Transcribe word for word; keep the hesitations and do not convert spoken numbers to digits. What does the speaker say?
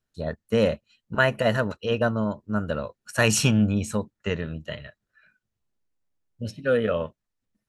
やって、毎回多分映画の、なんだろう、最新に沿ってるみたいな。面白いよ。